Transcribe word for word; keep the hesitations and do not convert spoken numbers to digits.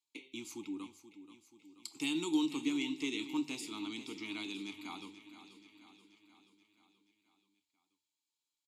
in futuro, tenendo conto ovviamente del contesto e dell'andamento generale del mercato.